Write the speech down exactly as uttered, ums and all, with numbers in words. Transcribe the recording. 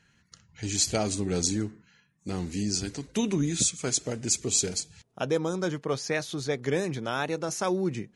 registrados no Brasil, na Anvisa. Então, tudo isso faz parte desse processo. A demanda de processos é grande na área da saúde.